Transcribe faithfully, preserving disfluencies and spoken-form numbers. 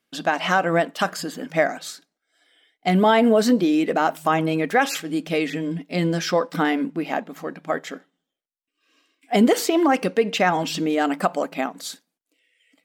was about how to rent tuxes in Paris. And mine was indeed about finding a dress for the occasion in the short time we had before departure. And this seemed like a big challenge to me on a couple of counts.